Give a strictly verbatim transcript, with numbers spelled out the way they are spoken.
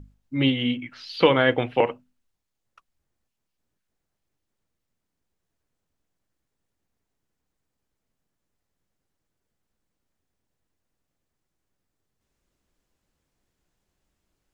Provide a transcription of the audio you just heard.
mi zona de confort.